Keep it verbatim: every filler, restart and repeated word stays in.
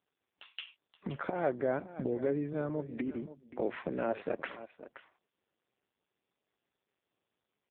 nkaaga bw'ogabizaamu bbiri ofuna asatu.